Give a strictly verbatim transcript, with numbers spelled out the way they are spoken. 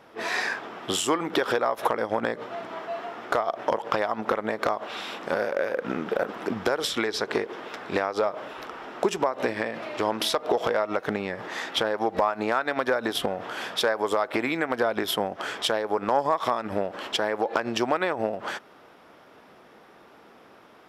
जुल्म के ख़िलाफ़ खड़े होने का और क़याम करने का दर्स ले सके। लिहाजा कुछ बातें हैं जो हम सबको ख्याल रखनी है, चाहे वो बानियान मजालिस हों, चाहे वो ज़ाकिरीन मजालिस हों, चाहे वो नौहा खान हों, चाहे वो अंजुमनें हों।